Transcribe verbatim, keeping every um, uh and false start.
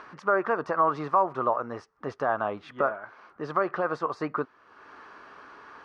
It's very clever. Technology's evolved a lot in this, this day and age, yeah. but there's a very clever sort of sequence.